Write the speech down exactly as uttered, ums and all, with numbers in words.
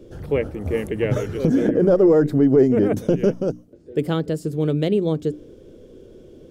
clicked and came together. Just in other words, we winged it. Yeah. The contest is one of many launches